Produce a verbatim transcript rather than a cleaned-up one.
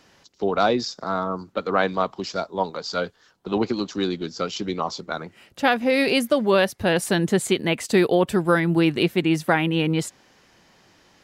four days, um, but the rain might push that longer. So, but the wicket looks really good, so it should be nice for batting. Trav, who is the worst person to sit next to or to room with if it is rainy and you're